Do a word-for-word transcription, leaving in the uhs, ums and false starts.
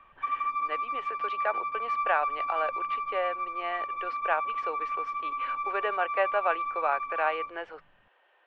Nevím, jestli to říkám úplně správně, ale určitě mě do správných souvislostí uvede Markéta Valíková, která je dnes